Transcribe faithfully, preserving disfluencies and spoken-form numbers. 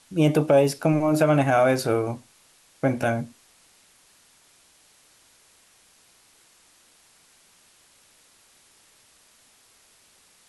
¿Y en tu país cómo se ha manejado eso? Cuéntame.